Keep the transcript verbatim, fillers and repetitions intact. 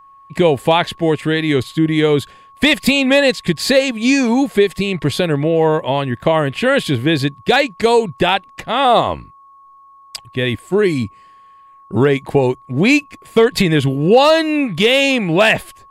Go Fox Sports Radio studios. fifteen minutes could save you fifteen percent or more on your car insurance. Just visit geico dot com. Get a free rate quote. Week thirteen. There's one game left